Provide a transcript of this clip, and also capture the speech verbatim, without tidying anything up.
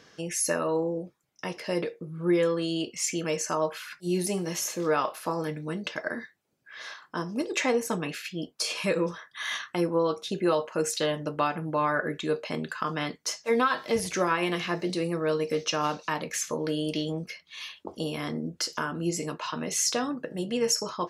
So I could really see myself using this throughout fall and winter. I'm gonna try this on my feet too. I will keep you all posted in the bottom bar or do a pinned comment. They're not as dry, and I have been doing a really good job at exfoliating and um, using a pumice stone, but maybe this will help